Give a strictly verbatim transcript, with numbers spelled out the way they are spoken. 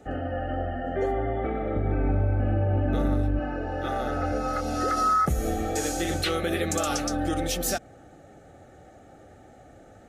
Hedeflerim, dövmelerim var. Görünüşüm sen